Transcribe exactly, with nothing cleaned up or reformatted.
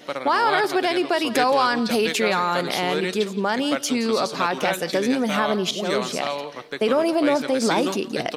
Why on earth would anybody go on Patreon and give money to a podcast that doesn't even have any shows yet? They don't even know if they like it yet.